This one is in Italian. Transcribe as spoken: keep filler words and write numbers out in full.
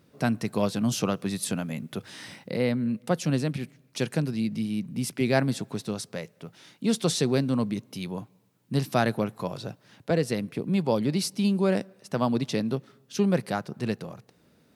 tante cose, non solo al posizionamento. Eh, faccio un esempio cercando di, di, di spiegarmi su questo aspetto. Io sto seguendo un obiettivo nel fare qualcosa. Per esempio, mi voglio distinguere, stavamo dicendo, sul mercato delle torte.